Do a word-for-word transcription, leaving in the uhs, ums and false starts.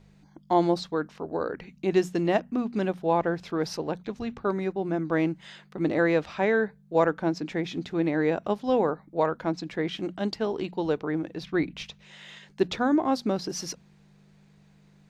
almost word for word. It is the net movement of water through a selectively permeable membrane from an area of higher water concentration to an area of lower water concentration until equilibrium is reached. The term osmosis is